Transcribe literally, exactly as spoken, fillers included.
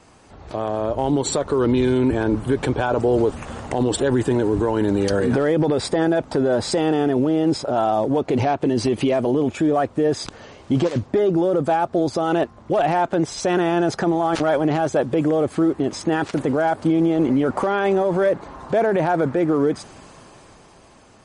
Uh, almost sucker immune and compatible with almost everything that we're growing in the area. They're able to stand up to the Santa Ana winds. Uh, what could happen is if you have a little tree like this, you get a big load of apples on it. What happens? Santa Ana's come along right when it has that big load of fruit and it snaps at the graft union and you're crying over it. Better to have a bigger roots.